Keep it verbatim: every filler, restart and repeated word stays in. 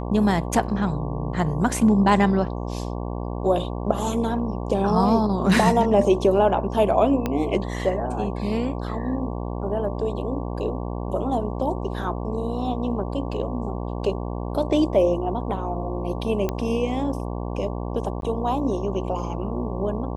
nhưng mà chậm hẳn hẳn maximum ba năm luôn. Ui, ba năm, trời ơi, oh. ba năm là thị trường lao động thay đổi luôn á. Trời ơi. Thì thế. Không, thật ra là tôi vẫn kiểu vẫn làm tốt việc học nha, nhưng mà cái kiểu mà kiểu có tí tiền là bắt đầu này kia này kia, kiểu tôi tập trung quá nhiều vô việc làm, quên mất